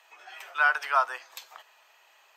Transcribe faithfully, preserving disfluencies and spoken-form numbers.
Light जगा दे।